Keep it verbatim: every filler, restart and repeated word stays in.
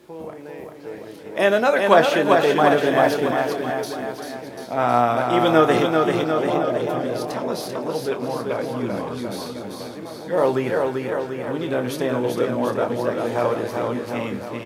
And another and question another that they might have been asking, asking, asking uh, uh, even though they know they know they know they know is tell us a little bit more about you, Moses. You're a leader, a leader, a leader. We need to understand a little bit more about exactly how it is how you came.